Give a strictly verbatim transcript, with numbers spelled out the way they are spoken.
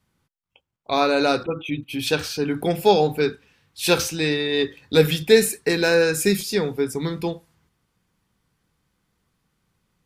Ah là là, toi tu, tu cherches le confort en fait. Tu cherches les, la vitesse et la safety en fait en même temps.